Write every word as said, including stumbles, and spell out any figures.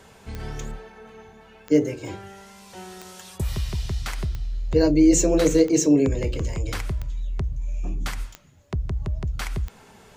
ये देखें। फिर अभी इस उंगली से इस उंगली में लेके जाएंगे।